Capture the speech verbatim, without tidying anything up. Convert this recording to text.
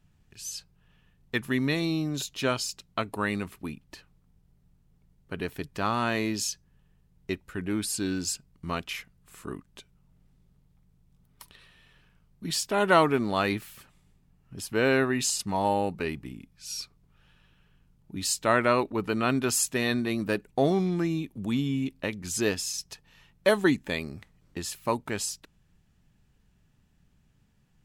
it remains just a grain of wheat. But if it dies, it produces much fruit. We start out in life as very small babies. We start out with an understanding that only we exist. Everything is focused